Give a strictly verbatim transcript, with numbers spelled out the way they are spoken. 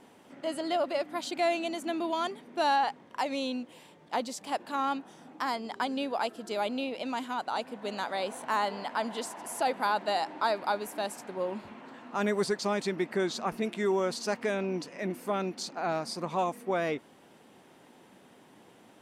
There's a little bit of pressure going in as number one, but I mean, I just kept calm and I knew what I could do. I knew in my heart that I could win that race, and I'm just so proud that I, I was first to the wall. And it was exciting because I think you were second in front, uh, sort of halfway.